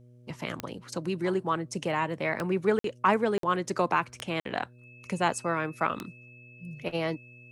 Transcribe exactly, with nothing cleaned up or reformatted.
a family. So we really wanted to get out of there, and we really I really wanted to go back to Canada because that's where I'm from. And